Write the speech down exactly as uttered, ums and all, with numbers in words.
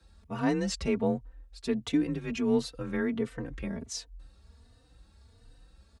Behind this table stood two individuals of very different appearance.